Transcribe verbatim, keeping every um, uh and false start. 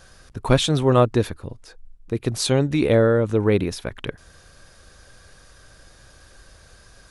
The questions were not difficult. They concerned the error of the radius vector.